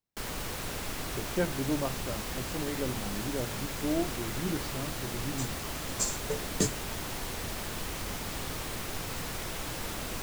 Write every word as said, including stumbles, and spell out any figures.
Le fief de Dommartin comprenait également les villages vitaux de Ville-Sainte et de Villy.